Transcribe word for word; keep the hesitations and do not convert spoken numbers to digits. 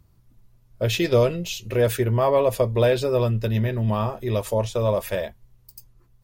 Així doncs, reafirmava la feblesa de l'enteniment humà i la força de la fe.